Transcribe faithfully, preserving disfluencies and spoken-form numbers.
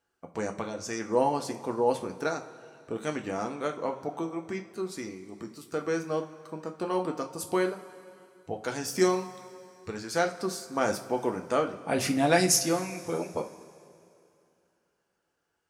podían pagar seis robos, cinco robos por entrada. Pero que me llevaban a, a pocos grupitos, y grupitos tal vez no con tanto nombre, tanta espuela, poca gestión, precios altos, más poco rentable. Al final la gestión fue un poco.